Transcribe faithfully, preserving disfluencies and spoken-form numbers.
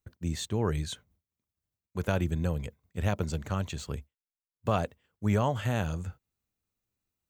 these stories without even knowing it. It happens unconsciously. But we all have